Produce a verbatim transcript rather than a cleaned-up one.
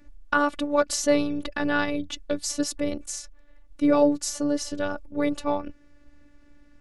After what seemed an age of suspense, the old solicitor went on.